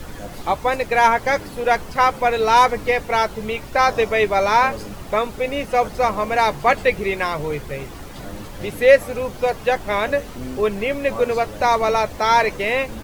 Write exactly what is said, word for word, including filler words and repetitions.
अपन ग्राहकक सुरक्षा पर लाभ के प्राथमिकता देबय वाला कंपनी सबसँ हमरा बड्ड घृणा होइत अछि, विशेष रूप सँ जखन ओ निम्न गुणवत्ता वाला तार के